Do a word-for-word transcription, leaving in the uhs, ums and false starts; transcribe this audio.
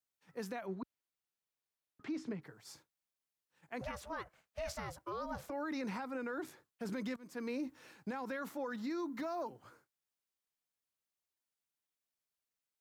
is that we are peacemakers. And guess what? He says, all authority in heaven and earth has been given to me. Now, therefore, you go